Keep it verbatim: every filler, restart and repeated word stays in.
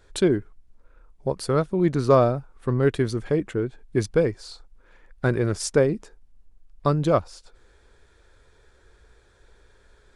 two. Whatsoever we desire from motives of hatred is base, and in a state unjust.